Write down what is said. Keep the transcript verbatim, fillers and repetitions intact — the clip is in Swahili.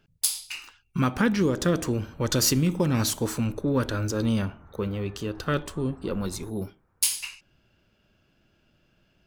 Mapadri watatu watasimikwa na Askofu Mkuu wa Tanzania kwenye wiki ya tatu ya mwezi huu.